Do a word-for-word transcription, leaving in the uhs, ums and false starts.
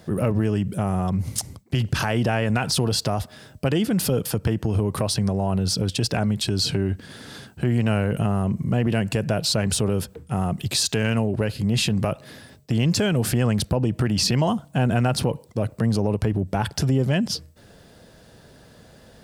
a really um, big payday and that sort of stuff. But even for, for people who are crossing the line as, as just amateurs who, who you know, um, maybe don't get that same sort of um, external recognition, but the internal feeling's probably pretty similar, and, and that's what like brings a lot of people back to the events.